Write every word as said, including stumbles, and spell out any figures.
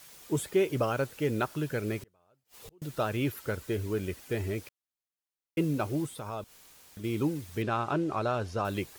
उसके इबारत के नक़्ल करने के बाद खुद तारीफ़ करते हुए लिखते हैं कि इन्नहु सहाबीयुन बिनाअन अला ज़ालिक,